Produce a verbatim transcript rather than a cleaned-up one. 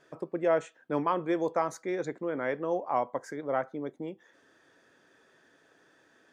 Na to podíváš, nebo mám dvě otázky, řeknu je najednou a pak se vrátíme k ní.